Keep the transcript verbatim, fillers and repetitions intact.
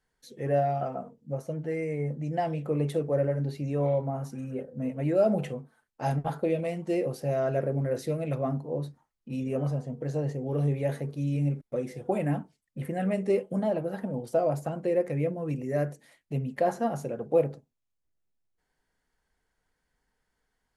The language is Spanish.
Era bastante dinámico el hecho de poder hablar en dos idiomas y me, me ayudaba mucho. Además que obviamente, o sea, la remuneración en los bancos y digamos en las empresas de seguros de viaje aquí en el país es buena. Y finalmente, una de las cosas que me gustaba bastante era que había movilidad de mi casa hasta el aeropuerto.